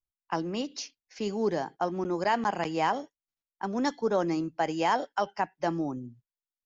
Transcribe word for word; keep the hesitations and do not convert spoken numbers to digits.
Al mig figura el monograma reial amb una corona imperial al capdamunt.